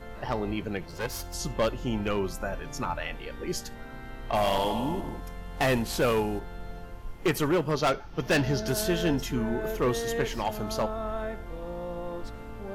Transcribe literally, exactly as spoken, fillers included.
Helen even exists, but he knows that it's not Andy, at least. Um, and so, it's a real puzzle, but then his decision to throw suspicion off himself